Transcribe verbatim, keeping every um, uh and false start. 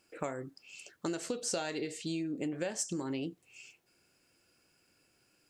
card. On the flip side, if you invest money